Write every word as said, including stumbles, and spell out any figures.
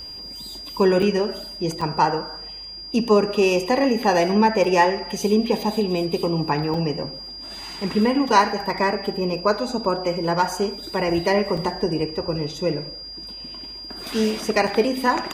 colorido y estampado, y porque está realizada en un material que se limpia fácilmente con un paño húmedo. En primer lugar, destacar que tiene cuatro soportes en la base para evitar el contacto directo con el suelo. Y se caracteriza